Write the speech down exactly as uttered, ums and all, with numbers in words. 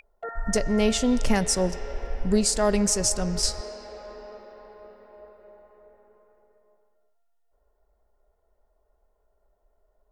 Detonation cancelled. Restarting systems.